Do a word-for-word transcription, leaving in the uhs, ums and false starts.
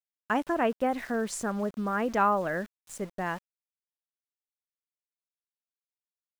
I thought I'd get her some with my dollar, said Beth.